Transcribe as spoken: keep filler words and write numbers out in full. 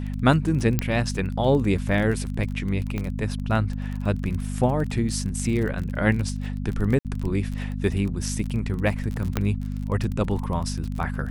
Manton's interest in all the affairs of picture making at this plant had been far too sincere and earnest to permit the belief that he was seeking to wreck the company or to double-cross his backer.